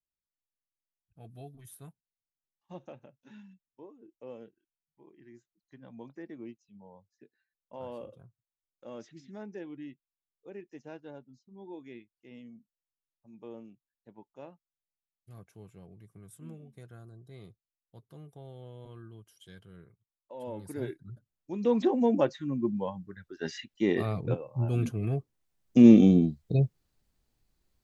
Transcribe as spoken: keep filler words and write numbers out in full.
어, 뭐 하고 있어? 뭐, 어, 뭐, 이렇게 그냥 멍 때리고 있지, 뭐. 아, 어, 진짜? 어, 심심한데 우리 어릴 때 자주 하던 스무고개 게임 한번 해볼까? 아, 좋아, 좋아. 우리 그러면 음, 스무고개를 하는데 어떤 걸로 주제를 어, 정해서 그래. 할까? 운동 종목 맞추는 거 뭐 한번 해보자. 쉽게, 아, 운- 어, 운동 하는. 종목? 음, 음. 그래?